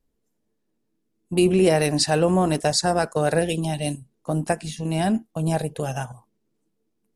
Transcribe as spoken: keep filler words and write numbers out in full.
Bibliaren Salomon eta Sabako erreginaren kontakizunean oinarritua dago.